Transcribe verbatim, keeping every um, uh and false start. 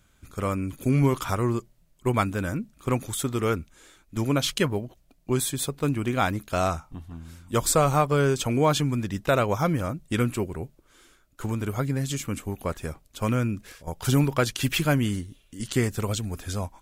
그런 곡물 가루로 만드는 그런 국수들은 누구나 쉽게 먹을 수 있었던 요리가 아닐까. 음흠. 역사학을 전공하신 분들이 있다라고 하면 이런 쪽으로 그분들이 확인해 주시면 좋을 것 같아요. 저는 어, 그 정도까지 깊이감이 있게 들어가지 못해서